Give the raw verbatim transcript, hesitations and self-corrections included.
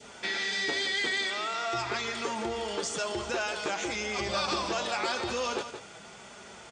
عينه سوداء كحيلة طلعة